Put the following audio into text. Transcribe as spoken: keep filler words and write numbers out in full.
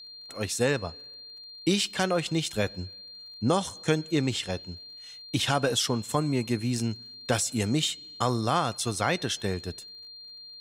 euch selber. Ich kann euch nicht retten, noch könnt ihr mich retten. Ich habe es schon von mir gewiesen, dass ihr mich, Allah, zur Seite stelltet.